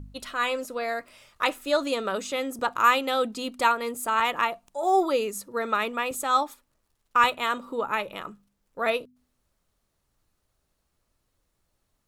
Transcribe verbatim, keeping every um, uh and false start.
times where I feel the emotions, but I know deep down inside, I always remind myself, I am who I am, right?